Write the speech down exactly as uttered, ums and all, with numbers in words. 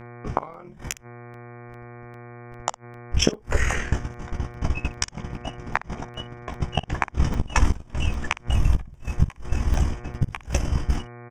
on. Choke.